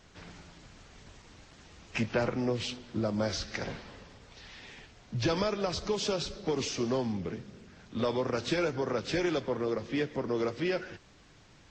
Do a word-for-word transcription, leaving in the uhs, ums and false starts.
quitarnos la máscara, llamar las cosas por su nombre. La borrachera es borrachera y la pornografía es pornografía.